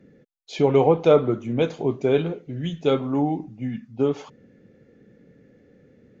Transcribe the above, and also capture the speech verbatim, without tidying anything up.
Sur le retable du maître-autel, huit tableaux du d'œuvres.